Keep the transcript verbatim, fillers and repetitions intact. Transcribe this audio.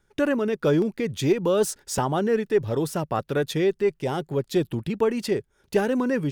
કંડક્ટરે મને કહ્યું કે જે બસ સામાન્ય રીતે ભરોસાપાત્ર છે તે ક્યાંક વચ્ચે તૂટી પડી છે ત્યારે મને